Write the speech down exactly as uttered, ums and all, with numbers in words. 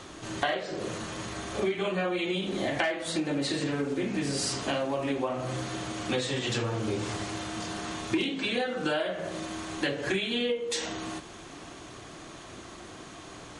types. We don't have any uh, types in the message-driven bin. This is uh, only one message-driven bin. Be clear that the create